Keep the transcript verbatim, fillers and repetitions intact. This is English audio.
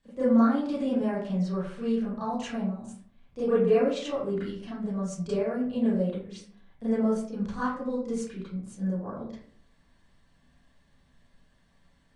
If the mind of the Americans were free from all trammels, they would very shortly become the most daring innovators and the most implacable disputants in the world.